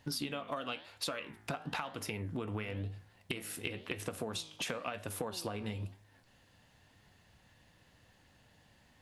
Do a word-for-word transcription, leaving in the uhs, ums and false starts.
you know, or like, sorry, Pal- Palpatine would win if it if the Force cho- uh, if the Force lightning.